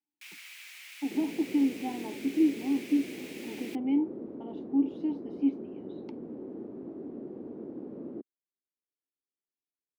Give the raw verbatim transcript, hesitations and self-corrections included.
Aquesta utilitzà en el ciclisme olímpic, concretament a les curses de sis dies.